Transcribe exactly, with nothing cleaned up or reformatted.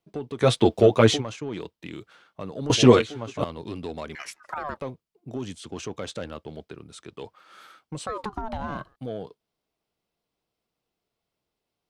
ポッドキャストを公開しましょうよっていう、あの、面白い、あの、運動もありまして、また後日ご紹介したいなと思ってるんですけど、まあ、そういうところでは、もう、